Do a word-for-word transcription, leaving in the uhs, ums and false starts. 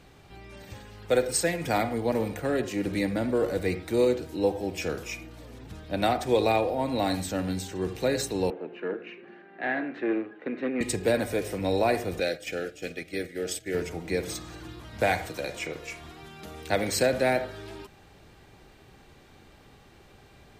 But at the same time, we want to encourage you to be a member of a good local church and not to allow online sermons to replace the local church, and to continue to benefit from the life of that church and to give your spiritual gifts back to that church. Having said that,